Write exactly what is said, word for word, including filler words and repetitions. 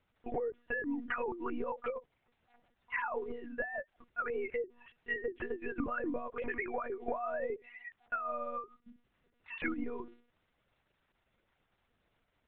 worse than Totally Yoko. How is that? I mean, it's, it's, it's just mind-boggling to me. Why, why, uh, studios